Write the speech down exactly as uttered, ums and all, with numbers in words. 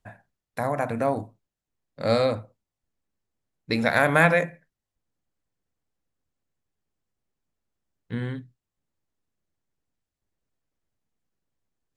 Tao có đặt được đâu. Ờ, định dạng iMac đấy. Ừ.